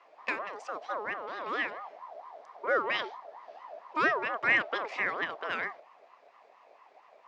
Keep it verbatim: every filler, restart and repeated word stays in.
การหนังสือพิมพ์วันนี้เนี่ยรู้ไหมว่ามันกลายเป็นข่าวใหญ่ไปแล้ว